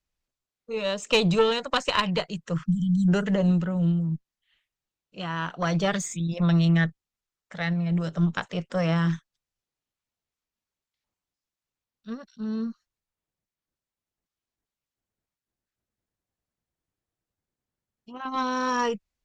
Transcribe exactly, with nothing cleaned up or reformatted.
Ya, schedule-nya tuh pasti ada itu, Borobudur dan Bromo. Ya, wajar sih mengingat kerennya dua tempat itu ya. Mm-mm. Wah,